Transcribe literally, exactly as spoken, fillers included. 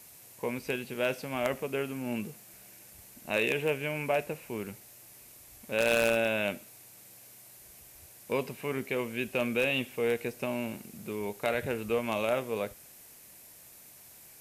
como se ele tivesse o maior poder do mundo. Aí eu já vi um baita furo. É... Outro furo que eu vi também foi a questão do cara que ajudou a Malévola.